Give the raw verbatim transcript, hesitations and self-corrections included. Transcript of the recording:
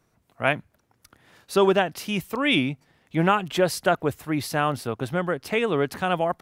right? So with that T three, you're not just stuck with three sounds, though, because remember at Taylor, it's kind of